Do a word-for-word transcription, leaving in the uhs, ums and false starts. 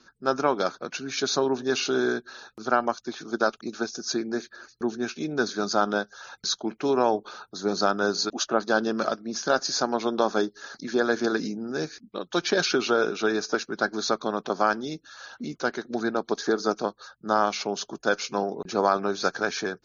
na drogach. Oczywiście są również w ramach tych wydatków inwestycyjnych również inne związane z kulturą, związane z usprawnianiem administracji samorządowej i wiele, wiele innych. No to cieszy, że, że jesteśmy tak wysoko notowani i tak jak mówię, no potwierdza to naszą skuteczną działalność w zakresie